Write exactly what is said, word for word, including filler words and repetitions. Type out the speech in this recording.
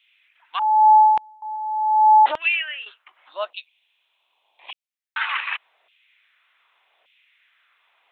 Wheelie! Look at